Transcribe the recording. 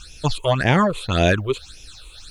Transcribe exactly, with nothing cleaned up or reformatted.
on our side was